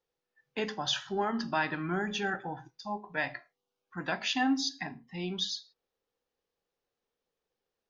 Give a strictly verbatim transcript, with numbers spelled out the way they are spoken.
It was formed by the merger of Talkback Productions and Thames